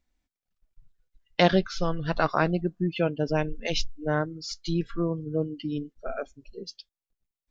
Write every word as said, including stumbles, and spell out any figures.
Erickson hat auch einige Bücher unter seinem echten Namen Steve Rune Lundin veröffentlicht.